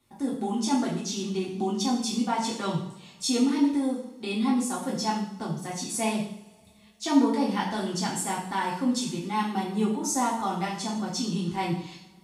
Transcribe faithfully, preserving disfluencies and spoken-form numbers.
từ bốn trăm bảy mươi chín đến bốn trăm chín mươi ba triệu đồng, chiếm hai mươi tư đến hai mươi sáu phần trăm tổng giá trị xe. Trong bối cảnh hạ tầng chạm sạc tại không chỉ Việt Nam mà nhiều quốc gia còn đang trong quá trình hình thành,